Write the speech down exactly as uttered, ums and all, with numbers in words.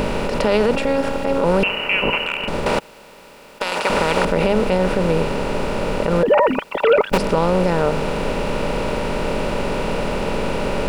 To tell you the truth, I'm only beg your pardon for him and for me. And just long down.